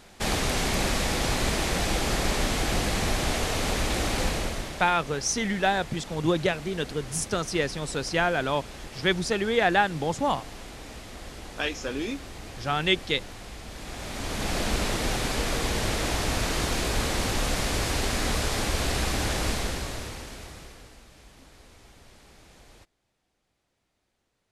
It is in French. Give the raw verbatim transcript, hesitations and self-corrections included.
Par cellulaire, puisqu'on doit garder notre distanciation sociale. Alors, je vais vous saluer, Alan. Bonsoir. Hey, salut. Jean-Nic.